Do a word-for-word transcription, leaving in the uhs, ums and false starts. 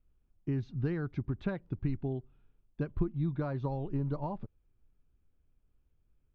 is there to protect the people that put you guys all into office.